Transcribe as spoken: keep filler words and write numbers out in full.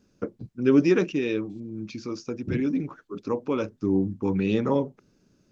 Devo dire che mh, ci sono stati periodi in cui purtroppo ho letto un po' meno,